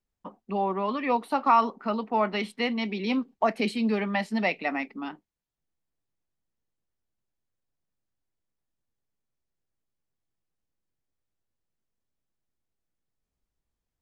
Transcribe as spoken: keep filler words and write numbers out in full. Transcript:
doğru olur, yoksa kal, kalıp orada işte ne bileyim ateşin görünmesini beklemek mi?